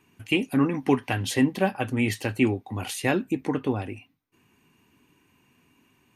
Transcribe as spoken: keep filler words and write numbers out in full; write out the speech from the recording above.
convertí en un important centre administratiu, comercial i portuari.